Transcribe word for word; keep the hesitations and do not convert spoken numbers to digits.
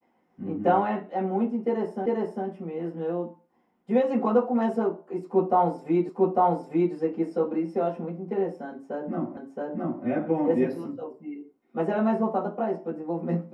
Então Uhum. é, é muito interessante, interessante mesmo. Eu, de vez em quando eu começo a escutar uns vídeos, escutar uns vídeos aqui sobre isso, e eu acho muito interessante, sabe? Não, Sabe? não, é bom. Essa E assim, filosofia. Mas ela é mais voltada para isso, para desenvolvimento